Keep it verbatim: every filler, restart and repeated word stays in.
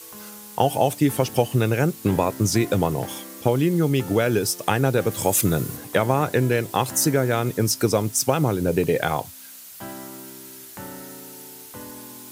Auch auf die versprochenen Renten warten sie immer noch. Paulinho Miguel ist einer der Betroffenen. Er war in den achtziger Jahren insgesamt zweimal in der D D R.